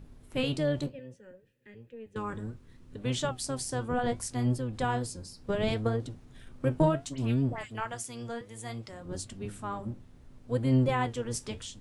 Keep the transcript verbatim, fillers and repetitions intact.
Fatal to himself and to his order, the bishops of several extensive dioceses were able to report to him that not a single dissenter was to be found within their jurisdiction.